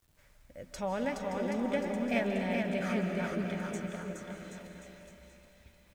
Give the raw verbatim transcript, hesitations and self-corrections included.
talet, ordet eller det sjunde ordet.